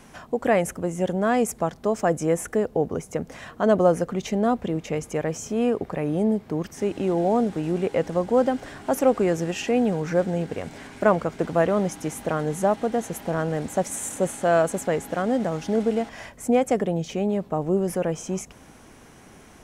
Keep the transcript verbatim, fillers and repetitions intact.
украинского зерна из портов Одесской области. Она была заключена при участии России, Украины, Турции и ООН в июле этого года, а срок ее завершения уже в ноябре. В рамках договоренностей страны Запада со, стороны, со, со, со своей стороны должны были снять ограничения по вывозу российских